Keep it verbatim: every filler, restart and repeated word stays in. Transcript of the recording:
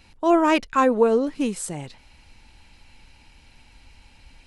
"All right, I will," he said.